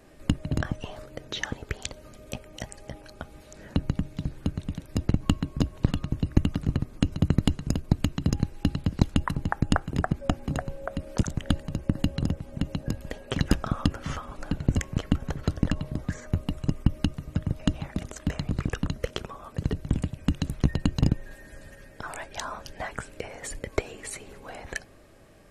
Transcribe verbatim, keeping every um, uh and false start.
I am Johnny Bean. A S M R. Thank you for all the follows. Thank you for the follows. Your hair, it's very beautiful. Thank you, Mohammed. Alright, y'all. Next is Daisy with